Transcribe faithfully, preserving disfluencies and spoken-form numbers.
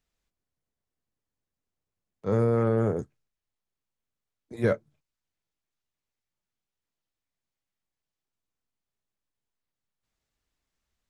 Äh, ja,